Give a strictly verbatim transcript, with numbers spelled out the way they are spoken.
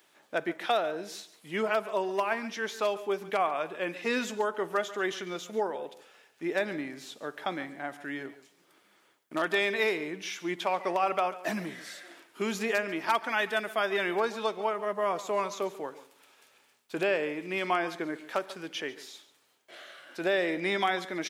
that because you have aligned yourself with God and his work of restoration in this world, the enemies are coming after you. In our day and age, we talk a lot about enemies. Who's the enemy? How can I identify the enemy? What does he look like? So on and so forth. Today, Nehemiah is going to cut to the chase. Today, Nehemiah is going to